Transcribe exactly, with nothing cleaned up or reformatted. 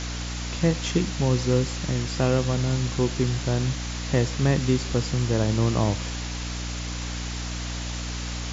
Catchick Moses and Saravanan Gopinathan has met this person that I know of.